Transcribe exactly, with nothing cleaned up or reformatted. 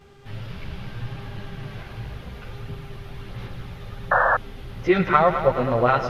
It's even powerful than the last